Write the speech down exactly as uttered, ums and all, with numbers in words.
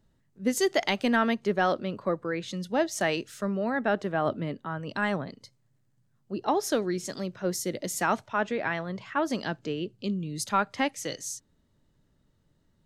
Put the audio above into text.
Visit the Economic Development Corporation's website for more about development on the island. We also recently posted a South Padre Island housing update in News Talk Texas.